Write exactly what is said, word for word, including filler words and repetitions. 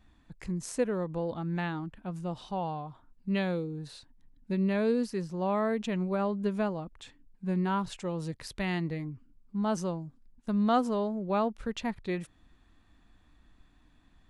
a considerable amount of the haw. Nose. The nose is large and well developed, the nostrils expanding. Muzzle. The muzzle well protected.